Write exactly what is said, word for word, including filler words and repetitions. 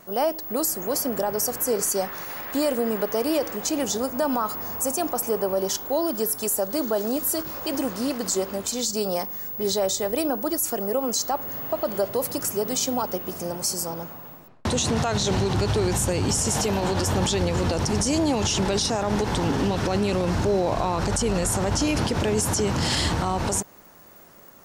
Плюс восемь градусов Цельсия. Первыми батареи отключили в жилых домах. Затем последовали школы, детские сады, больницы и другие бюджетные учреждения. В ближайшее время будет сформирован штаб по подготовке к следующему отопительному сезону. Точно так же будет готовиться и система водоснабжения, водоотведения. Очень большая работа мы планируем по котельной Саватеевке провести.